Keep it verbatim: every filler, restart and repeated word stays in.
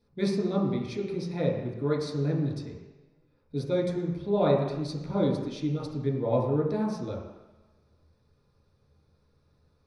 Mister Lumby shook his head with great solemnity, as though to imply that he supposed that she must have been rather a dazzler.